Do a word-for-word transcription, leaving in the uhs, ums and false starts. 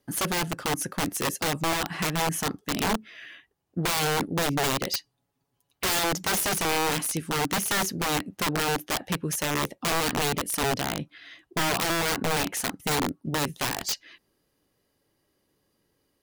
survive the consequences of not having something when we need it. And this is a massive one. This is one, the ones that people say with, I might need it someday, or I might make something with that.